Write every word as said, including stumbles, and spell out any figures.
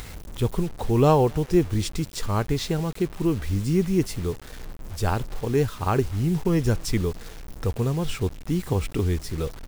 যখন খোলা অটোতে বৃষ্টির ছাঁট এসে আমাকে পুরো ভিজিয়ে দিয়েছিল, যার ফলে হাড় হিম হয়ে যাচ্ছিল, তখন আমার সত্যিই কষ্ট হয়েছিল।